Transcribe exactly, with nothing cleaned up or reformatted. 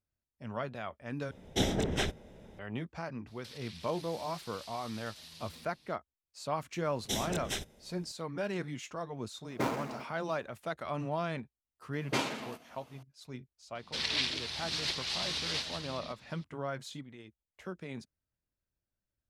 And right now, Endo, their new patent with a BOGO offer on their Effeka soft gels lineup. Since so many of you struggle with sleep, I want to highlight Effeka Unwind, created to support healthy sleep cycles. The patented proprietary formula of hemp-derived C B D terpenes